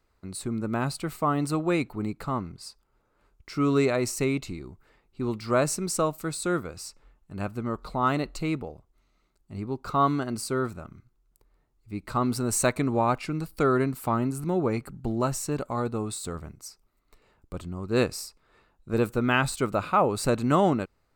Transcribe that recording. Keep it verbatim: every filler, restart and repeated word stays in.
whom the master finds awake when he comes. Truly I say to you, he will dress himself for service, and have them recline at table, and he will come and serve them. If he comes in the second watch or in the third and finds them awake, blessed are those servants. But know this, that if the master of the house had known at